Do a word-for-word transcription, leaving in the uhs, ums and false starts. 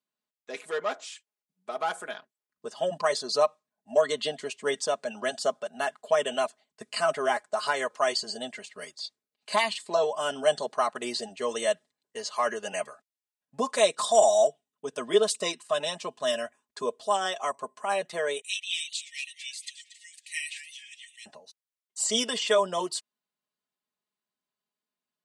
Thank you very much. Bye-bye for now. With home prices up, mortgage interest rates up, and rents up, but not quite enough to counteract the higher prices and interest rates, cash flow on rental properties in Joliet is harder than ever. Book a call with the Real Estate Financial Planner to apply our proprietary eighty-eight strategies to improve cash flow in your rentals. See the show notes